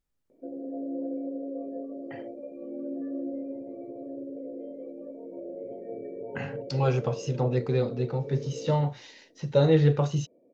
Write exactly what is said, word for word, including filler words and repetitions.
Moi, je participe dans des, des compétitions. Cette année, j'ai participé